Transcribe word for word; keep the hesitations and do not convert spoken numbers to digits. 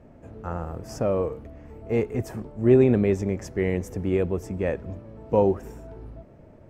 Uh, so it, it's really an amazing experience to be able to get both